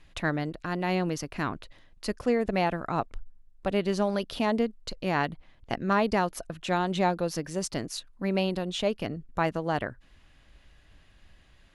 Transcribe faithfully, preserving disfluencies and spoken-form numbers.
determined on Naomi's account to clear the matter up, but it is only candid to add that my doubts of John Jago's existence remained unshaken by the letter.